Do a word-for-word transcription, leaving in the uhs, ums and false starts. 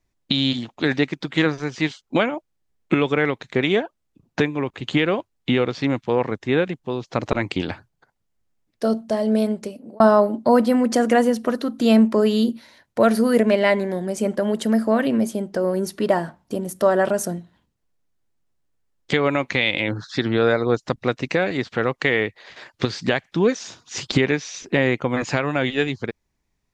Y el día que tú quieras decir, bueno, logré lo que quería, tengo lo que quiero y ahora sí me puedo retirar y puedo estar tranquila. Totalmente. Wow. Oye, muchas gracias por tu tiempo y por subirme el ánimo. Me siento mucho mejor y me siento inspirada. Tienes toda la razón. Qué bueno que sirvió de algo esta plática y espero que pues ya actúes si quieres eh, comenzar una vida diferente.